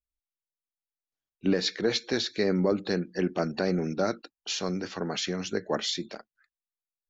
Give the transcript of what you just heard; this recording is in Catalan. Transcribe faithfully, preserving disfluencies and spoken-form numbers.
Les crestes que envolten el pantà inundat són de formacions de quarsita.